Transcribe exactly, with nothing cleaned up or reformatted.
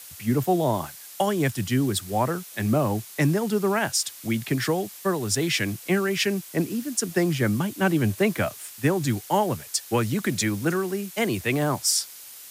beautiful lawn. All you have to do is water and mow, and they'll do the rest. Weed control, fertilization, aeration, and even some things you might not even think of. They'll do all of it, while you could do literally anything else.